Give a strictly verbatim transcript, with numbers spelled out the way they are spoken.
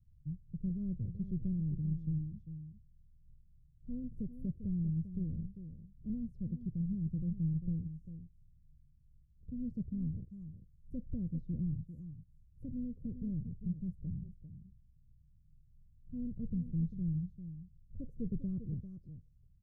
of her larger tissue-generating machine. Helen sits Sif down on a stool and asks her to keep her hands away from her face. To her surprise, Sif does as she asks, suddenly quite willing and trusting. Helen opens the machine, clicks through the job list,